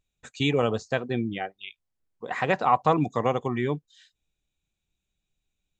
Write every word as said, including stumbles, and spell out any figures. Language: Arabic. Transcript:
تفكير، ولا بستخدم يعني حاجات اعطال مكرره كل يوم.